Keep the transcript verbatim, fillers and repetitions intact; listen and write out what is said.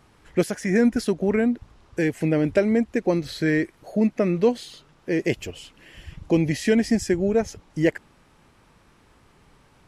Los accidentes ocurren eh, fundamentalmente cuando se juntan dos eh, hechos: condiciones inseguras y actividades